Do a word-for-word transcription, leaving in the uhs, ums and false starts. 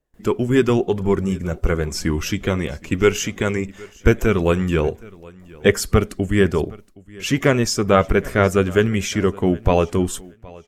To uviedol odborník na prevenciu šikany a kyberšikany Peter Lendl. Expert uviedol, šikane sa dá predchádzať veľmi širokou paletou